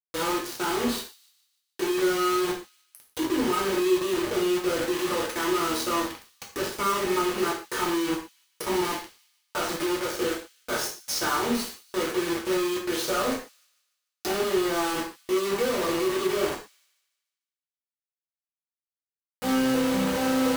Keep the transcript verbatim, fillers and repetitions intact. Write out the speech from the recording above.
how it sounds. And uh, keep in mind that we use a digital camera, so the sound might not come come up as good as it as it sounds. So if you play it yourself, and uh, here you go, I'll give it a go.